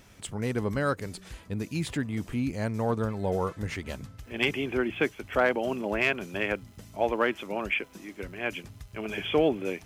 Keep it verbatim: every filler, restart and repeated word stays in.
for Native Americans in the eastern U P and northern lower Michigan. In eighteen thirty-six, the tribe owned the land, and they had all the rights of ownership that you could imagine. And when they sold, the